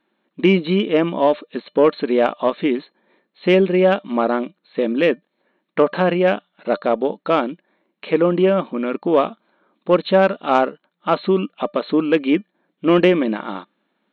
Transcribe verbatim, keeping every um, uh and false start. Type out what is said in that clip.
D G M of sports ᱨᱮᱭᱟᱜ office ᱥᱮᱞ ᱨᱮᱭᱟᱜ ᱢᱟᱨᱟᱝ ᱥᱮᱢᱞᱮᱫ ᱴᱚᱴᱷᱟ ᱨᱮᱭᱟᱜ ᱨᱟᱠᱟᱵᱚᱜ ᱠᱟᱱ ᱠᱷᱮᱞᱳᱰᱤᱭᱟᱹ ᱦᱩᱱᱟᱹᱨ ᱠᱚᱣᱟᱜ ᱯᱚᱨᱪᱟᱨ ᱟᱨ ᱟᱹᱥᱩᱞ ᱟᱹᱯᱟᱹᱥᱩᱞ ᱞᱟᱹᱜᱤᱫ ᱱᱚᱸᱰᱮ ᱢᱮᱱᱟᱜᱼᱟ ᱾